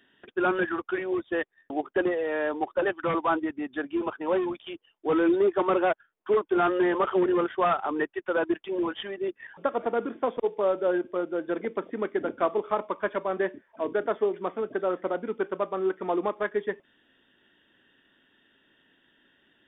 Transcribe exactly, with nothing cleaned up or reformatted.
پلانونه جوړ کړي وو چې مختلف مختلف ډول باندې د جرګې مخنیوي وکړي ولنې کمرغه ټول پلانونه مخه ونیول شو امنیتي تدابیر ټینګ ول شوي دي. دغه تدابیر تاسو په د جرګې په سیمه کې د کابل ښار په کچه باندې او د تاسو مثلا چې د تدابیر په ارتباط باندې معلومات راکړئ.